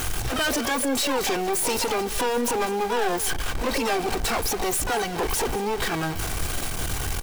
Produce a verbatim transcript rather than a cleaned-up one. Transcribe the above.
About a dozen children were seated on forms along the walls, looking over the tops of their spelling books at the newcomer.